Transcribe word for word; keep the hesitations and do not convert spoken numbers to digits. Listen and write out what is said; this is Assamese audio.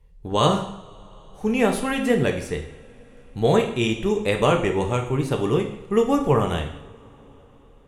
ৱাহ, শুনি আচৰিত যেন লাগিছে! মই এইটো এবাৰ ব্যৱহাৰ কৰি চাবলৈ ৰ'বই পৰা নাই।